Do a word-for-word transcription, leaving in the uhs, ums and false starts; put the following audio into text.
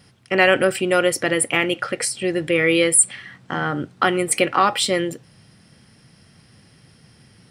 And I don't know if you noticed, but as Annie clicks through the various um, onion skin options,